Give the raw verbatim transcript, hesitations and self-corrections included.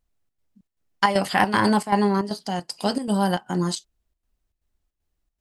ايوه فعلا، انا فعلا عندي اعتقاد اللي هو لا، انا